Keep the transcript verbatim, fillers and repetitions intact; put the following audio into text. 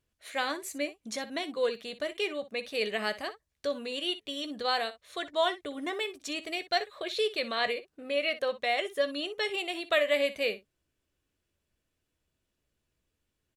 France में जब मैं गोलकीपर के रूप में खेल रहा था तो मेरी टीम द्वारा फुटबॉल टूर्नामेंट जीतने पर खुशी के मारे मेरे तो पैर जमीन पर ही नहीं पड़ रहे थे।